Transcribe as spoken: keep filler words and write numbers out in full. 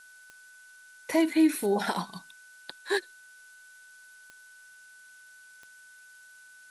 太佩服了。